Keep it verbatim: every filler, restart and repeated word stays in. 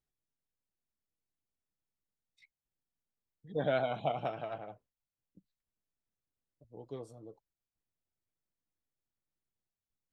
奥野さんの